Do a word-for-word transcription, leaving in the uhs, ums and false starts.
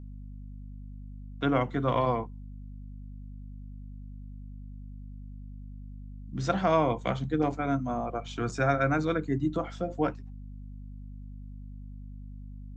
طلعوا كده اه. بصراحة اه، فعشان كده هو فعلا ما راحش، بس انا عايز اقول لك هي دي تحفة في وقت.